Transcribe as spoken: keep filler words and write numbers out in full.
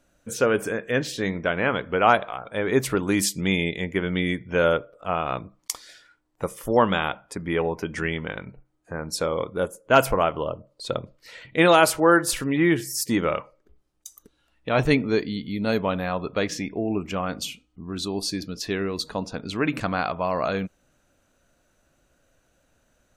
So it's an interesting dynamic, but I, I it's released me and given me the um, the format to be able to dream in, and so that's that's what I've loved. So, any last words from you, Steve-O? Yeah, I think that you know by now that basically all of Giant's resources, materials, content has really come out of our own